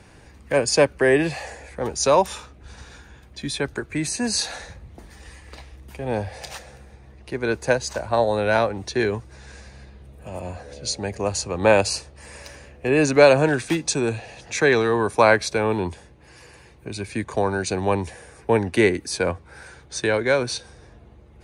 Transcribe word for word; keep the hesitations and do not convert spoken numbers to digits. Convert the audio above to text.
Got it separated from itself, two separate pieces. Gonna give it a test at hollowing it out in two, uh, just to make less of a mess. It is about one hundred feet to the trailer over flagstone, and there's a few corners and one one gate, so see how it goes.